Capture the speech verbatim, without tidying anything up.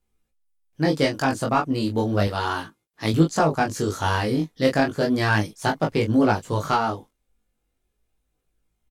ในแจงการฉบับนี้บ่งไว้ว่าให้หยุดเศร้าการซื้อขายและการเคลื่อนย้ายสัตว์ประเภทมูล่าชั่วคราว